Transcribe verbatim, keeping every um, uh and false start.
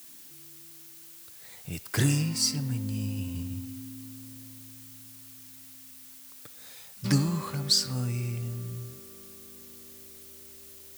Відкрийся мені духом своїм.